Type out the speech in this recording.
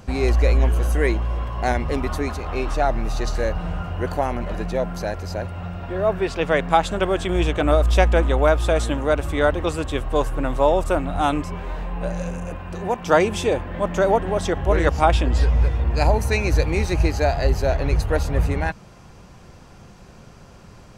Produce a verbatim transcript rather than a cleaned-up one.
Years getting on for three um, in between each album is just a requirement of the job, sad to say. You're obviously very passionate about your music, and I've checked out your website and I've read a few articles that you've both been involved in. And uh, what drives you? What, dri what what's your what are your passions? The, the, the whole thing is that music is a, is a, an expression of humanity.